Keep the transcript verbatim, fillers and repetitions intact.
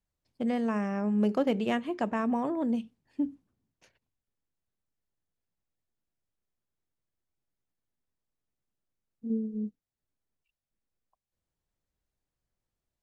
Cho nên là mình có thể đi ăn hết cả ba món luôn này. Ừ.